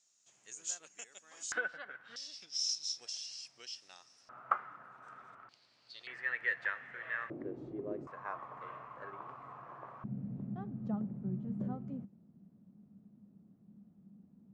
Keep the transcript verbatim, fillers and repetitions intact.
Isn't that a beer brand? Bush, Bush, nah. Ginny's gonna get junk food now because she likes to have a belly. Not junk food, just healthy.